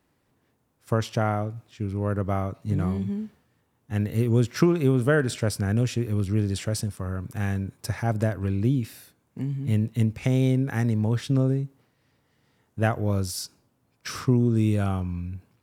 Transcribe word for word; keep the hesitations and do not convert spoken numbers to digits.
first child. She was worried about, you know, mm-hmm. and it was truly, it was very distressing. I know she, it was really distressing for her. And to have that relief mm-hmm. in, in pain and emotionally, that was truly, um,